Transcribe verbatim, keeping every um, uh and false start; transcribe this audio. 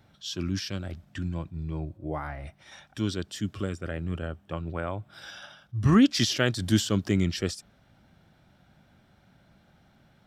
solution. I do not know why. Those are two players that I know that have done well. Breach is trying to do something interesting.